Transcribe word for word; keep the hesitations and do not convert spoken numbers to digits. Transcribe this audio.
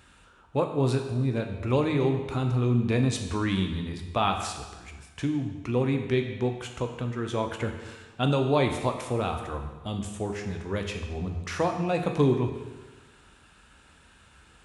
What was it? Only that bloody old pantaloon Dennis Breen in his bath slippers, with two bloody big books tucked under his oxter, and the wife hot foot after him, unfortunate wretched woman, trotting like a poodle.